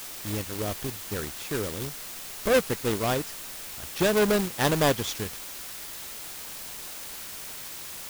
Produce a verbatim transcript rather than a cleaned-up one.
he interrupted very cheerily. Perfectly right. A gentleman and a magistrate.